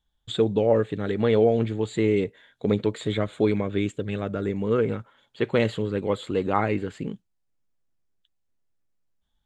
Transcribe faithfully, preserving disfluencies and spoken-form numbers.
Düsseldorf, na Alemanha, ou onde você comentou que você já foi uma vez também lá da Alemanha. Você conhece uns negócios legais assim?